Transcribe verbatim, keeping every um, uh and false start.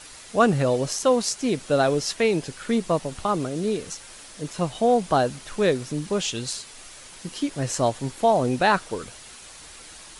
One hill was so steep that I was fain to creep up upon my knees, and to hold by the twigs and bushes, to keep myself from falling backward.